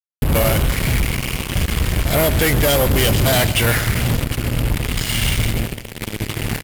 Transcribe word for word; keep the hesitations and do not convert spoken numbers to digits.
but I don't think that'll be a factor.